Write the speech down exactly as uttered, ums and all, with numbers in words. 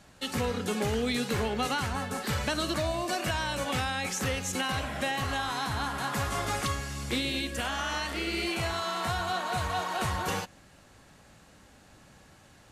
Het worden mooie dromen waar. Ben een dromer, daarom ga ik steeds naar Bella Italia.